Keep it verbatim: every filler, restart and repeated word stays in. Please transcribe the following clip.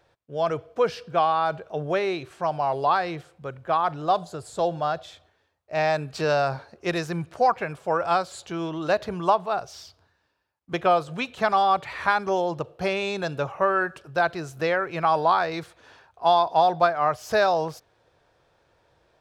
want to push God away from our life, but God loves us so much, and uh, it is important for us to let Him love us, because we cannot handle the pain and the hurt that is there in our life all, all by ourselves.